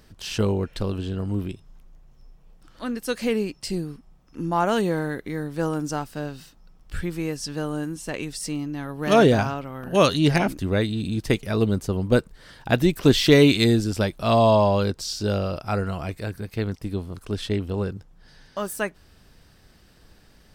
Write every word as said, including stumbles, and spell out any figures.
show or television or movie. And it's okay to, to model your, your villains off of previous villains that you've seen or read oh, yeah. about. Or well, you um, have to, right? You you take elements of them, but I think cliche is is like, oh, it's uh, I don't know, I, I I can't even think of a cliche villain. Oh, it's like